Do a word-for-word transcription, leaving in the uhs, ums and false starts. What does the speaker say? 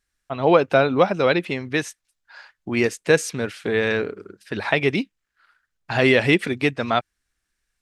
انا هو انت الواحد لو عرف ينفست ويستثمر في في الحاجه دي، هي هيفرق جدا معاه.